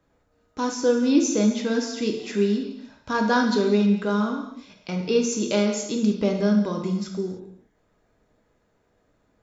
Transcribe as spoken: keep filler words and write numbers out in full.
Pasir Ris Central Street three Padang Jeringau and A C S Independent Boarding School